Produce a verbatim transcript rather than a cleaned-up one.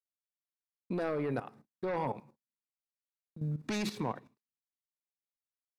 No, you're not. Go home. Be smart.